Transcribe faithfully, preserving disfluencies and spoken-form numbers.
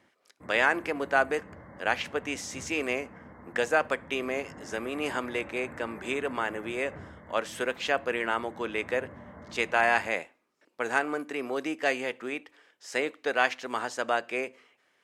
बयान के मुताबिक राष्ट्रपति सीसी ने गजा पट्टी में ज़मीनी हमले के गंभीर मानवीय और सुरक्षा परिणामों को लेकर चेताया है। प्रधानमंत्री मोदी का यह ट्वीट संयुक्त राष्ट्र महासभा के